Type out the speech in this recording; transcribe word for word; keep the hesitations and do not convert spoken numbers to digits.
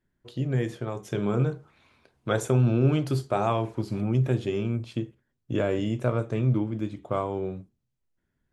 aqui, né, esse final de semana, mas são muitos palcos, muita gente, e aí tava até em dúvida de qual.